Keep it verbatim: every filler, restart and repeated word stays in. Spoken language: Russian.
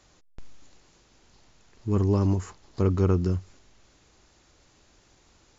варламов про города